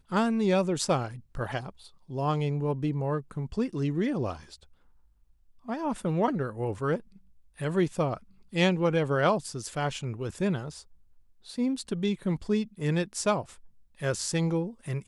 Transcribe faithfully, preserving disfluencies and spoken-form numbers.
On the other side, perhaps, longing will be more completely realized. I often wonder over it. Every thought, and whatever else is fashioned within us, seems to be complete in itself, as single and